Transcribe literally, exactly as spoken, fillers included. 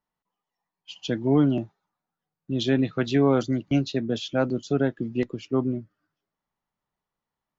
Szczególnie, jeżeli chodziło o zniknięcie bez śladu córek w wieku ślubnym.